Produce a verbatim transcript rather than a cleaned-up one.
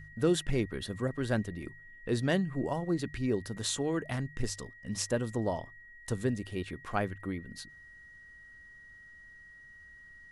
Those papers have represented you as men who always appeal to the sword and pistol instead of the law to vindicate your private grievance.